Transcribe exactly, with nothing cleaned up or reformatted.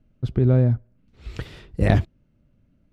og spiller, ja. Ja.